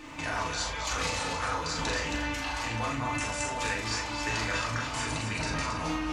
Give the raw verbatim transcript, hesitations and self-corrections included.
Hours, twenty-four hours a day. In one month of four days, they dig one hundred fifty meters tunnel.